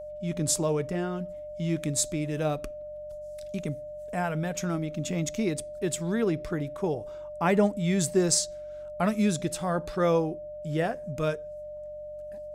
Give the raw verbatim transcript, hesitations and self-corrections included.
You can slow it down. You can speed it up. You can add a metronome. You can change key. It's, it's really pretty cool. I don't use this. I don't use Guitar Pro yet, but